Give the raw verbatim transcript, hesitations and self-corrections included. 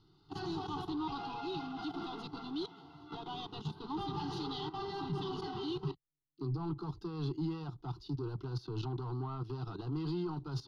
Forcément retourner, on nous dit qu'il faut faire des économies. La variable d'ajustement, c'est le fonctionnaire, c'est les services publics. Dans le cortège hier, parti de la place Jean Dormois vers la mairie en passant